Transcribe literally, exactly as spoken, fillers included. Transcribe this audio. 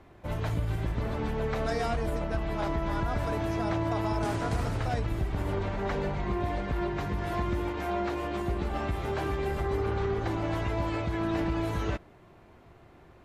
ತಯಾರಿಸಿದ್ದಂತಹ ವಿಮಾನ ಪರೀಕ್ಷಾರ್ಥ ಹಾರಾಟ ನಡೆಸ್ತಾ ಇತ್ತು.